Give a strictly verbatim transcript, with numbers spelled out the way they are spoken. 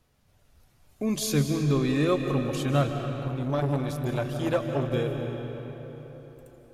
Un segundo video promocional con imágenes de la gira Order.